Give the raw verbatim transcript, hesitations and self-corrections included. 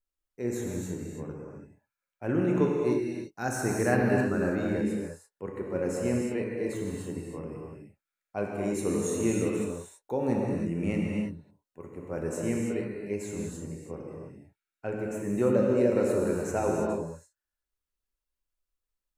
es su misericordia. Al único que hace grandes maravillas, porque para siempre es su misericordia. Al que hizo los cielos con entendimiento, porque para siempre es su misericordia. Al que extendió la tierra sobre las aguas,